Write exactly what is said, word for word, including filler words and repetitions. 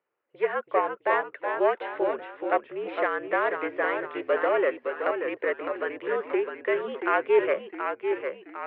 यह compact watch phone अपनी शानदार डिजाइन की बदौलत अपने प्रतिद्वंदियों से कहीं आगे है आगे है